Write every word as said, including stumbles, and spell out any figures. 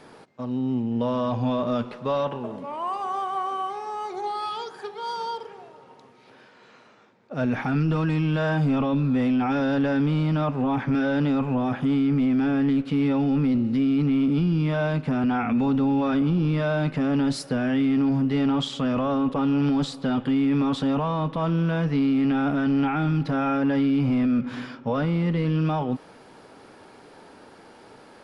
الله أكبر. الله أكبر. الحمد لله رب العالمين الرحمن الرحيم مالك يوم الدين إياك نعبد وإياك نستعين اهدنا الصراط المستقيم صراط الذين أنعمت عليهم غير المغضوب